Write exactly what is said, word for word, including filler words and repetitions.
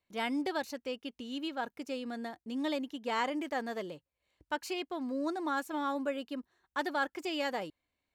രണ്ട് വർഷത്തേക്ക് TV. Work ചെയ്യുമെന്ന് നിങ്ങൾ എനിക്ക് ഗ്യാരൻറി തന്നതല്ലേ, പക്ഷേ ഇപ്പോ മൂന്ന് മാസം ആവുമ്പഴേക്കും അത് വർക്ക് ചെയ്യാതായി.